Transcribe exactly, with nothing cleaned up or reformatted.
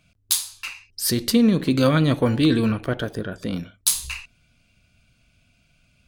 Sitini ukigawanya kwa mbili unapata thelathini.